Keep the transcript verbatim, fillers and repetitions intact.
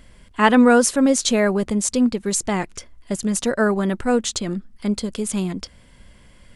Adam rose from his chair with instinctive respect as Mister Irwin approached him and took his hand.